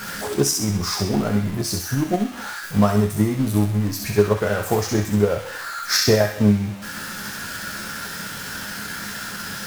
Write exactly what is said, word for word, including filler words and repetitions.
ist eben schon eine gewisse Führung, meinetwegen, so wie es Peter Drucker ja vorschlägt, über Stärken,